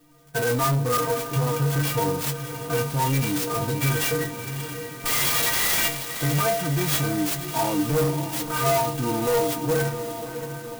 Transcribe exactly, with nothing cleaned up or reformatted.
and a number of port officials and employees of the district. In my tradition, although I do Lord's work,